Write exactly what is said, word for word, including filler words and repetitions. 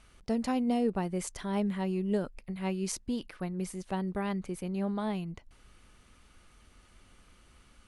Don't I know by this time how you look and how you speak when Missus Van Brandt is in your mind?